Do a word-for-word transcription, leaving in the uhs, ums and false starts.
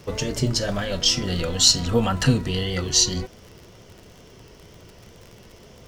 我觉得听起来蛮有趣的游戏，或蛮特别的游戏。